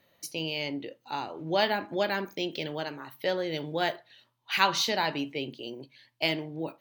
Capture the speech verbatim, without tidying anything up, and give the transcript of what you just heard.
understand uh, what I'm what I'm thinking and what am I feeling and what how should I be thinking and what